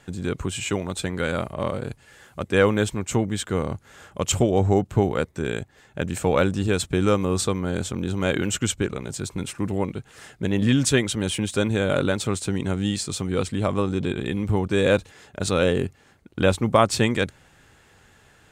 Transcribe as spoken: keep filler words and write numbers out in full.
de der positioner, tænker jeg. Og, og det er jo næsten utopisk at, at tro og håbe på, at, at vi får alle de her spillere med, som, som ligesom er ønskespillerne til sådan en slutrunde. Men en lille ting, som jeg synes, den her landsholdstermin har vist, og som vi også lige har været lidt inde på, det er, at altså, lad os nu bare tænke, at